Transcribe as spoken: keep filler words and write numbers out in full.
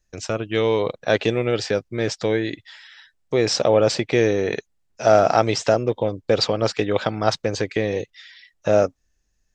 pensar, yo aquí en la universidad me estoy, pues ahora sí que a- amistando con personas que yo jamás pensé que ah,